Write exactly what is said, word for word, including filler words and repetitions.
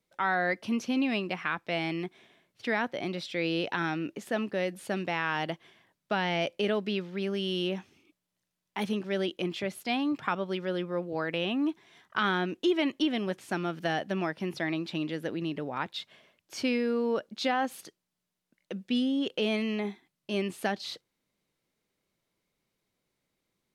are continuing to happen throughout the industry, um, some good, some bad, but it'll be really, I think, really interesting, probably really rewarding, um, even even with some of the the more concerning changes that we need to watch, to just be in in such